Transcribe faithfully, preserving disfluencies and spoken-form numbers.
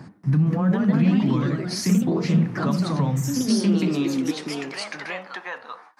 The modern Greek word symposium comes from simply name which means to drink together.